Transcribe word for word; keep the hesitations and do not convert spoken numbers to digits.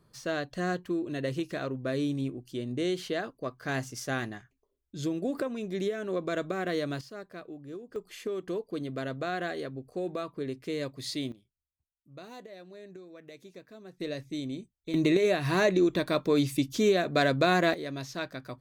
saa tatu na dakika arobaini ukiendesha kwa kasi sana. Zunguka mwingiliano wa barabara ya Masaka ugeuke kushoto kwenye barabara ya Bukoba kuelekea kusini. Baada ya mwendo wa dakika kama thelathini, endelea hadi utakapoifikia barabara ya Masaka